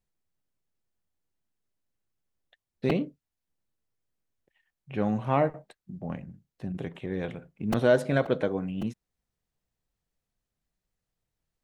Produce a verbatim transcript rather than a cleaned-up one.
¿Sí? John Hart, bueno, tendré que verla. ¿Y no sabes quién la protagoniza?